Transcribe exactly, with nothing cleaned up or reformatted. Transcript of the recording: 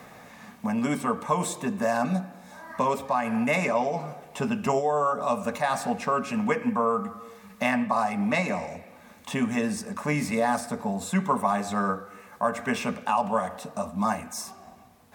When Luther posted them, both by nail to the door of the castle church in Wittenberg and by mail to his ecclesiastical supervisor, Archbishop Albrecht of Mainz.